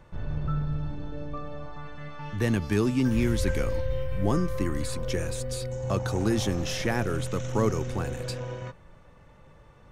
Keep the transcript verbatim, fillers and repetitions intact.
Then a billion years ago, one theory suggests a collision shatters the protoplanet.